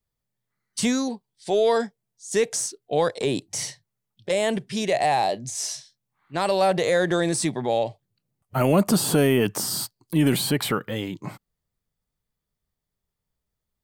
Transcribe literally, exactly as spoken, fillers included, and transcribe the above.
Two, four, six, or eight. Banned PETA ads. Not allowed to air during the Super Bowl. I want to say it's either six or eight.